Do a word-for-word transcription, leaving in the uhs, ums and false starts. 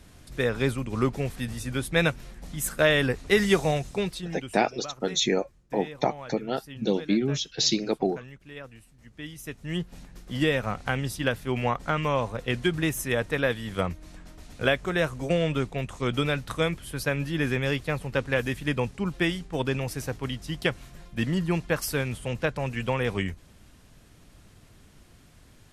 espère résoudre le conflit d'ici deux semaines. Israël et l'Iran continuent de se bombarder. Autòctona del virus a Singapur. Du pays cette nuit. Hier, un missile a fait au moins un mort et deux blessés à Tel Aviv. La colère gronde contre Donald Trump. Ce samedi, les Américains sont appelés à défiler dans tout le pays pour dénoncer sa politique. Des millions de personnes sont attendues dans les rues.